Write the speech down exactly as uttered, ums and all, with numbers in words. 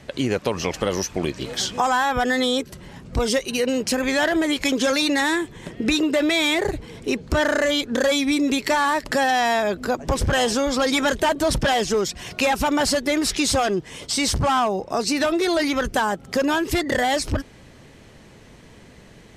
I de tots els presos polítics. Hola, bona nit. Pues, en servidora m'ha dit Angelina, vinc de Mer i per reivindicar que, que pels presos, la llibertat dels presos, que ja fa massa temps que hi són. Sisplau, els hi donguin la llibertat, que no han fet res per...